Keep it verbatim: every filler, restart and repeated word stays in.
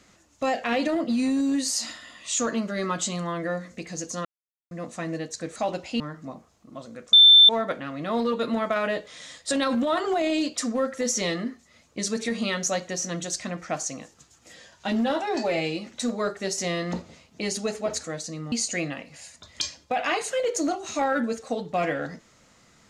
But I don't use shortening very much any longer because it's not, I don't find that it's good for all the paper. Well, it wasn't good for before, but now we know a little bit more about it. So now one way to work this in is with your hands like this, and I'm just kind of pressing it. Another way to work this in is with what's gross anymore, pastry knife. But I find it's a little hard with cold butter.